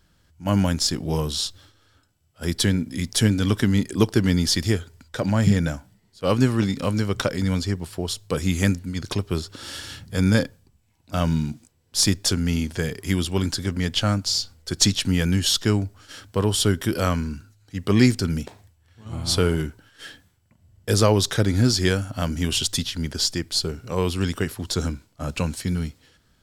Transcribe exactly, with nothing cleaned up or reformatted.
My mindset was, uh, he turned he turned and looked at me, looked at me, and he said, "Here, cut my hair now." So I've never really, I've never cut anyone's hair before, but he handed me the clippers, and that um, said to me that he was willing to give me a chance to teach me a new skill, but also um, he believed in me. Wow. So as I was cutting his hair, um, he was just teaching me the steps. So I was really grateful to him, uh, John Whenui.